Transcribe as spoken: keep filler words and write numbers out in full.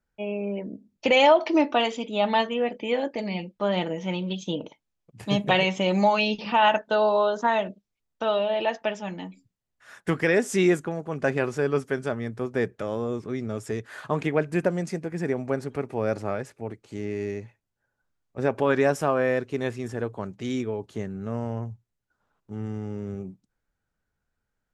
Eh, Creo que me parecería más divertido tener el poder de ser invisible. Me parece muy harto saber todo de las personas. ¿Tú crees? Sí, es como contagiarse de los pensamientos de todos. Uy, no sé. Aunque igual yo también siento que sería un buen superpoder, ¿sabes? Porque, o sea, podrías saber quién es sincero contigo, quién no. Mm,